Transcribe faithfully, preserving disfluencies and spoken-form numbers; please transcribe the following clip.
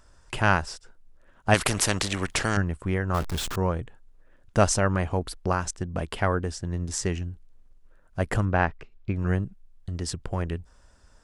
Cast, I have consented to return if we are not destroyed. Thus are my hopes blasted by cowardice and indecision. I come back, ignorant and disappointed.